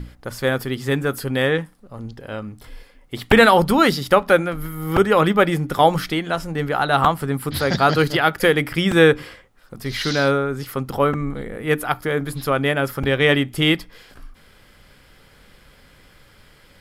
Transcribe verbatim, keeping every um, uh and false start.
Das wäre natürlich sensationell. Und ähm, ich bin dann auch durch. Ich glaube, dann würde ich auch lieber diesen Traum stehen lassen, den wir alle haben für den Futsal, gerade durch die aktuelle Krise. Natürlich schöner, sich von Träumen jetzt aktuell ein bisschen zu ernähren, als von der Realität.